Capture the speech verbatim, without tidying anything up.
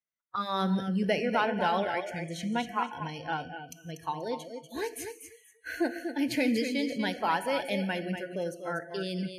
Um, You Bet Your Bottom Dollar. I transitioned my co- my um my college. What? I transitioned my closet, and my winter clothes are in